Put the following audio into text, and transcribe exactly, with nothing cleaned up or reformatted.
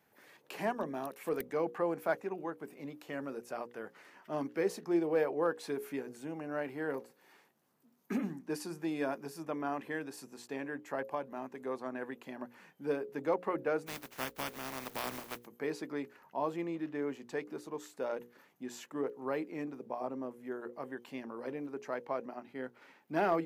camera mount for the GoPro. In fact, it'll work with any camera that's out there. Um, basically, the way it works, if you zoom in right here, this is the uh, this is the mount here. This is the standard tripod mount that goes on every camera. The the GoPro does need the tripod mount on the bottom of it, but basically, all you need to do is you take this little stud, you screw it right into the bottom of your of your camera, right into the tripod mount here. Now